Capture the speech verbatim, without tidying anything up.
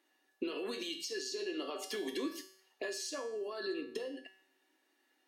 neɣ wid yettazzalen ɣef tugdut, ass-a uɣalen ddan